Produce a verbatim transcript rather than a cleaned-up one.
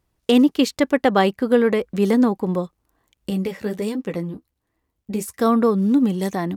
എനിക്ക് ഇഷ്ടപ്പെട്ട ബൈക്കുകളുടെ വില നോക്കുമ്പോ എൻറെ ഹൃദയം പിടഞ്ഞു. ഡിസ്കൗണ്ട് ഒന്നുമില്ലതാനും.